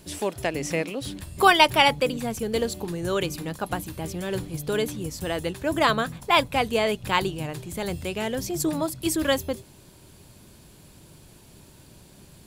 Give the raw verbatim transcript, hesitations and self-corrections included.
fortalecerlos. Con la caracterización de los comedores y una capacitación a los gestores y gestoras del programa, la Alcaldía de Cali garantiza la entrega de los insumos y su respeto.